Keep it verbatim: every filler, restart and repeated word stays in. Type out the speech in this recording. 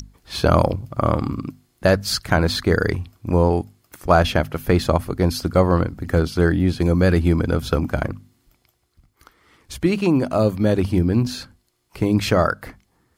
So um, that's kind of scary. Will Flash have to face off against the government because they're using a metahuman of some kind? Speaking of metahumans, King Shark.